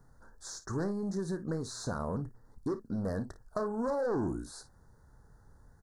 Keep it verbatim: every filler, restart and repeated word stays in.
Strange as it may sound, it meant a rose.